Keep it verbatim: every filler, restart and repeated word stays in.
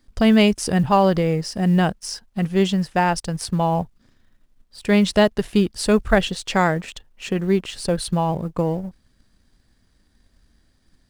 playmates and holidays and nuts and visions vast and small. Strange that the feet so precious charged should reach so small a goal.